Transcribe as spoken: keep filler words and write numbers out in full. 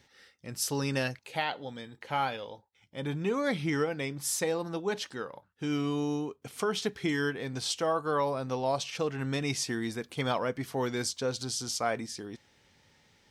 and Selina, Catwoman, Kyle, and a newer hero named Salem the Witch Girl, who first appeared in the Stargirl and the Lost Children miniseries that came out right before this Justice Society series.